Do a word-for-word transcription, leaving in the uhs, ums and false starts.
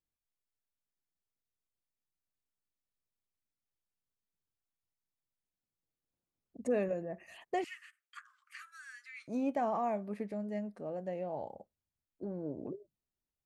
对对对，但是一到二不是中间隔了得有五。